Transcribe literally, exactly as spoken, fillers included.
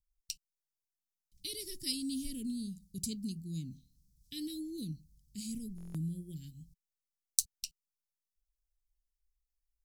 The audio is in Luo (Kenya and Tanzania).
Ere kaka in ihero ni otedni gweno? An awuon ahero gweno mowang'.